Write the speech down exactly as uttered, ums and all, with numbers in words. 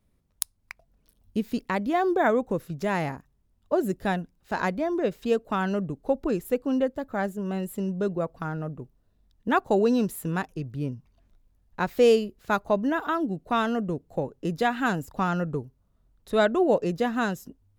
Ifi adeɛmbra rokɔ figyae ozikan fa adeɛmbra fie kwan no do kopue sekundeta krazimansin bagua kwan no do na kɔ wonyim sima ebien. Afei fa kɔbna angu kwan no do kɔ Eja Hans kwan no do. To ado wɔ Eja Hans